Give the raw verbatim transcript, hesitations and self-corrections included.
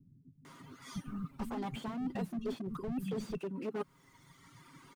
Auf einer kleinen öffentlichen Grünfläche gegenüber